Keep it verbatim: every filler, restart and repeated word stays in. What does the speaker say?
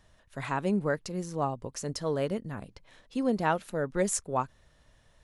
For having worked at his law books until late at night, he went out for a brisk walk.